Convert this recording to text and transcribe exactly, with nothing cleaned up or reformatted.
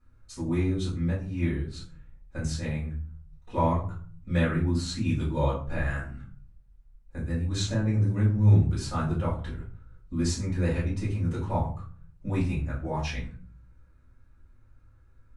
the waves of many years, and saying, "Clark, Mary will see the god Pan." And then he was standing in the grim room beside the doctor, listening to the heavy ticking of the clock, waiting and watching.